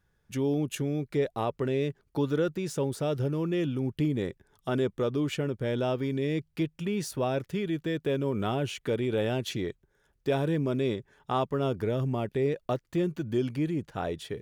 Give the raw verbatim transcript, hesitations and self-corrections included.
જોઉં છું કે આપણે કુદરતી સંસાધનોને લૂંટીને અને પ્રદૂષણ ફેલાવીને કેટલી સ્વાર્થી રીતે તેનો નાશ કરી રહ્યાં છીએ, ત્યારે મને આપણા ગ્રહ માટે અત્યંત દિલગીરી થાય છે.